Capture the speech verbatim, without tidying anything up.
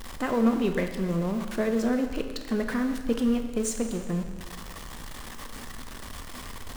That will not be breaking your law, for it is already picked, and the crime of picking it is forgiven.